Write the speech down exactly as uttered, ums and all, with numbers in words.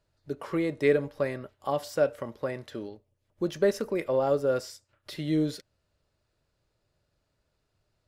the create datum plane offset from plane tool, which basically allows us to use